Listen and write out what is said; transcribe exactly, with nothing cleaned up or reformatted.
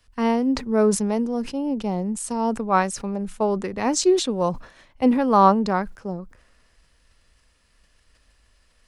And Rosamond, looking again, saw the wise woman folded, as usual, in her long dark cloak.